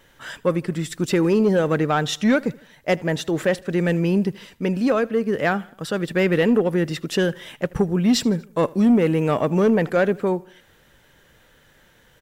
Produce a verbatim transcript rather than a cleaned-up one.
hvor vi kunne diskutere uenigheder, hvor det var en styrke, at man stod fast på det, man mente. Men lige i øjeblikket er, og så er vi tilbage ved et andet ord, vi har diskuteret, at populisme og udmeldinger og måden, man gør det på,